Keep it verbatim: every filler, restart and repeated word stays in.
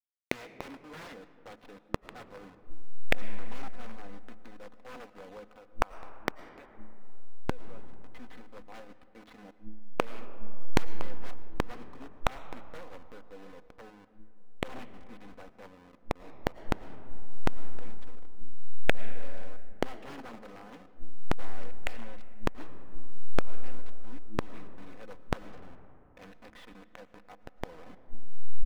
Employers such as Discovery and Momentum are insisting that all of their workers are several institutions of higher education at however, one group asked before that they will oppose any decision by government later. And uh, not joined on the line by Ernest Group, Ernest Group, who is the head of policy and action at the Upper Forum.